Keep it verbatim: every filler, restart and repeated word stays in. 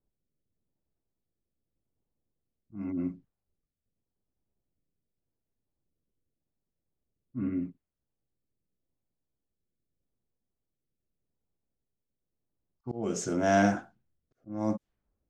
うん、うん。そうですよね。その